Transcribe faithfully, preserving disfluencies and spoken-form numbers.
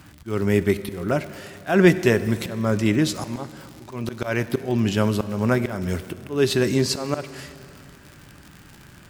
görmeyi bekliyorlar. Elbette mükemmel değiliz ama bu konuda gayretli olmayacağımız anlamına gelmiyor. Dolayısıyla insanlar